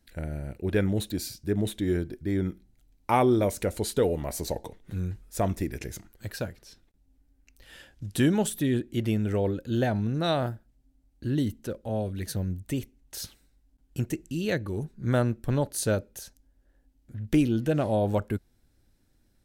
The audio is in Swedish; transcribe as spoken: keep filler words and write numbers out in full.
Uh, och den måste ju, det måste ju, det är ju, alla ska förstå massa saker mm. samtidigt liksom. Exakt. Du måste ju i din roll lämna lite av liksom ditt, inte ego, men på något sätt bilderna av vart du